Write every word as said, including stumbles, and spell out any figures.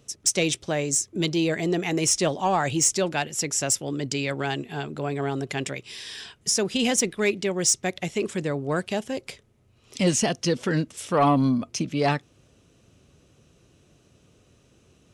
stage plays Medea in them, and they still are. He's still got a successful Medea run uh, going around the country. So he has a great deal of respect, I think, for their work ethic. Is that different from T V actors?